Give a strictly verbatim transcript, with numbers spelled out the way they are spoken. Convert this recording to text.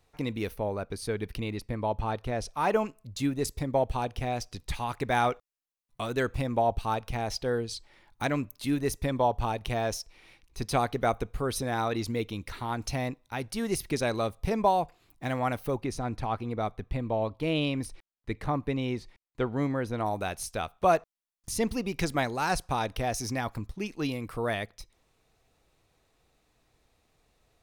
going to be a fall episode of Canadian Pinball Podcast. I don't do this pinball podcast to talk about other pinball podcasters. I don't do this pinball podcast to talk about the personalities making content. I do this because I love pinball and I want to focus on talking about the pinball games, the companies, the rumors, and all that stuff. But simply because my last podcast is now completely incorrect,